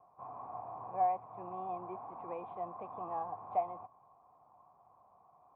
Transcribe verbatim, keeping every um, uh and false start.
Whereas to me, in this situation, taking a Chinese